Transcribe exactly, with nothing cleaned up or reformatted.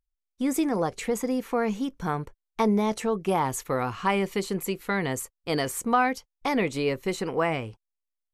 Using electricity for a heat pump and natural gas for a high-efficiency furnace in a smart, energy-efficient way.